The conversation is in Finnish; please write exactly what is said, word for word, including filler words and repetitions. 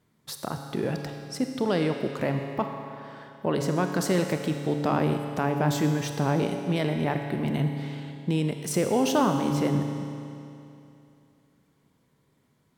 työtä. Sitten tulee joku kremppa, oli se vaikka selkäkipu tai, tai väsymys tai mielenjärkkyminen, niin se osaamisen